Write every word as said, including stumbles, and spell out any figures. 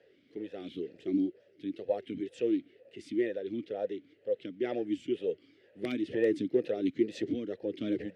comitato, siamo trentaquattro persone che si viene dalle contrade, però che abbiamo vissuto varie esperienze in contrade, quindi si può raccontare più